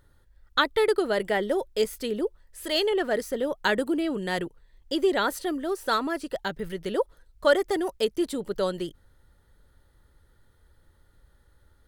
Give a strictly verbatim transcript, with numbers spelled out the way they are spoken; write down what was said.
అట్టడుగు వర్గాల్లో ఎస్టీలు శ్రేణుల వరుసలో అడుగునే ఉన్నారు, ఇది రాష్ట్రంలో సామాజిక అభివృద్ధిలో కొరతను ఎత్తి చూపుతోంది.